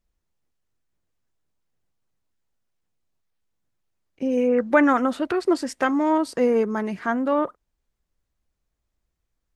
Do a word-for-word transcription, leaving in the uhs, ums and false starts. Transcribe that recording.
Eh, bueno, nosotros nos estamos eh, manejando